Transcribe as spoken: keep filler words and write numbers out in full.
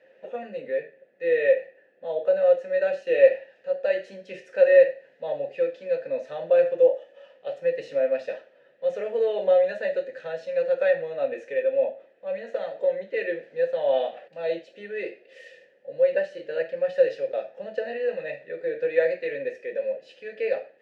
ファンディングで、まあ、お金を集め出してたったいちにちふつかで、まあ、目標金額のさんばいほど集めてしまいました。まあ、それほど、まあ、皆さんにとって関心が高いものなんですけれども、まあ、皆さんこう見ている皆さんは、まあ、エイチピーブイ 思い出していただけましたでしょうか。このチャンネルでもねよく取り上げているんですけれども、子宮頸がん